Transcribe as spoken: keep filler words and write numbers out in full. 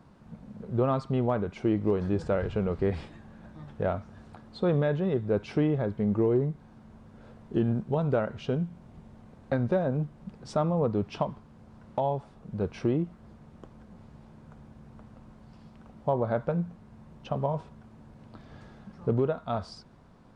don't ask me why the tree grew in this direction, okay? Yeah. So imagine if the tree has been growing in one direction, and then someone were to chop off the tree, what will happen? Chop off? The Buddha asked,